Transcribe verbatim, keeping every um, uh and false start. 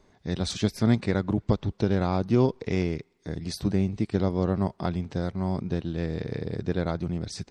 è l'associazione che raggruppa tutte le radio e eh, gli studenti che lavorano all'interno delle, delle radio universitarie.